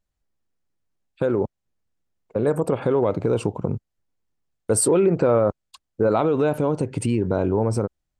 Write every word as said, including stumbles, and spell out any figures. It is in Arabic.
حلوه. كان ليا فتره حلوه بعد كده شكرا. بس قول لي انت، الالعاب اللي ضيع فيها وقتك كتير بقى اللي هو مثلا